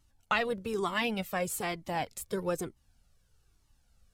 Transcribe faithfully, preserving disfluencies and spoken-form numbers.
I would be lying if I said that there wasn't